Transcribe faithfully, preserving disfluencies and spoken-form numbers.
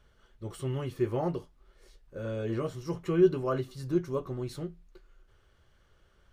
Donc son nom il fait vendre. Euh, les gens sont toujours curieux de voir les fils d'eux, tu vois comment ils sont.